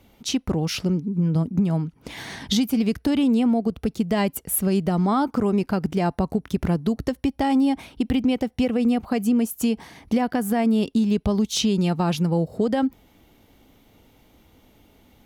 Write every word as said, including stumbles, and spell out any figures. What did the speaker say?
прошлым днем. Жители Виктории не могут покидать свои дома, кроме как для покупки продуктов питания и предметов первой необходимости, для оказания или получения важного ухода,